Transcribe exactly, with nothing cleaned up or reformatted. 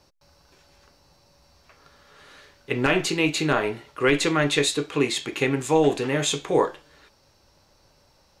In nineteen eighty-nine, Greater Manchester Police became involved in air support